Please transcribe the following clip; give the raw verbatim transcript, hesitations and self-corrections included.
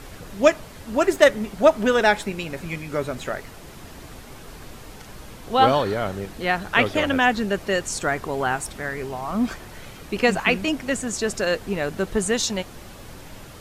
What what does that? What will it actually mean if the union goes on strike? Well, well yeah, I mean, yeah, I can't imagine that the strike will last very long, because mm-hmm. I think this is just a you know the positioning